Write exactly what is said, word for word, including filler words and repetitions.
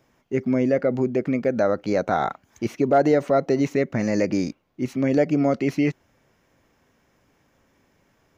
एक महिला का भूत देखने का दावा किया था। इसके बाद यह अफवाह तेजी से फैलने लगी। इस महिला की मौत इसी